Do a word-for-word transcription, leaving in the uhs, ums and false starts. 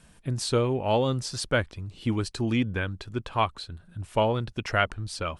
And so, all unsuspecting, he was to lead them to the tocsin and fall into the trap himself.